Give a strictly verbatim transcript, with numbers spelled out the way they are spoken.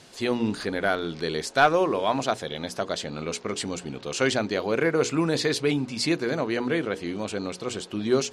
General del Estado. Lo vamos a hacer en esta ocasión, en los próximos minutos. Soy Santiago Herrero, es lunes, es veintisiete de noviembre y recibimos en nuestros estudios